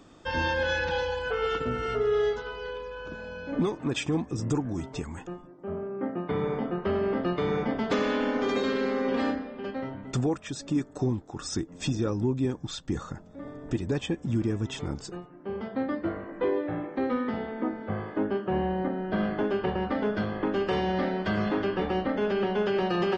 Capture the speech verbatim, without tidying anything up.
Ну, начнем с другой темы. Творческие конкурсы. Физиология успеха. Передача Юрия Вачнадзе.